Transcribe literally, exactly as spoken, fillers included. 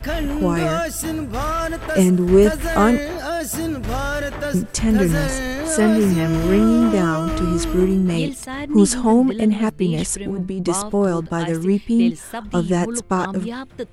choir, and with unending tenderness, sending them ringing down to his brooding mate, whose home and happiness would be despoiled by the reaping of that spot of